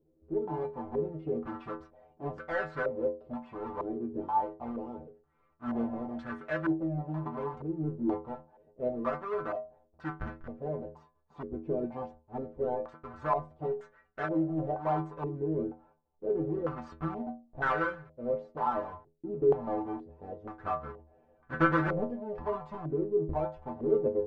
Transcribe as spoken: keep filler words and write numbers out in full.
in that for winning championships, it's also what keeps your ride or die alive. eBay Motors has everything you need to maintain your vehicle and level it up to peak performance. Superchargers, roof racks, exhaust kits, L E D headlights, and more. Whether you're into speed, power, or style, eBay Motors has you covered. With over one hundred twenty-two million parts per year,